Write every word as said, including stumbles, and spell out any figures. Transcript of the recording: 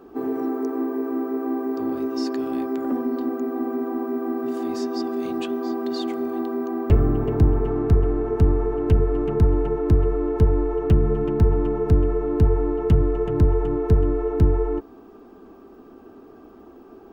The way the sky burned, the faces of angels destroyed.